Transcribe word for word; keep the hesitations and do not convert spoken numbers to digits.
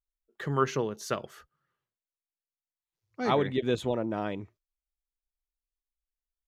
commercial itself. I, I would give this one a nine.